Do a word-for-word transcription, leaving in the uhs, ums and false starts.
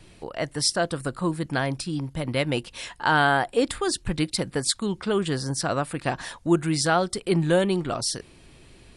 At the start of the COVID nineteen pandemic, uh, it was predicted that school closures in South Africa would result in learning losses.